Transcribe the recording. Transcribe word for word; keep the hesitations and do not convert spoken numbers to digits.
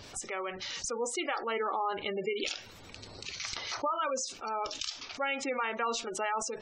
ago, and so we'll see that later on in the video. While I was uh, running through my embellishments, I also